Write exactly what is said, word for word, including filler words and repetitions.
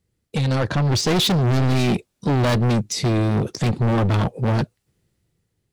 And our conversation really led me to think more about what